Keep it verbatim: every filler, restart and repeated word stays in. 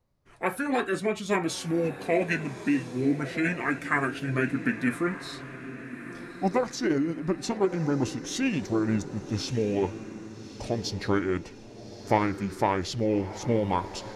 I feel like as much as I'm a small cog in the big war machine, I can actually make a big difference. Well, that's it, but it's not like in Rainbow Six Siege where it is the, the smaller, concentrated five v five small small maps.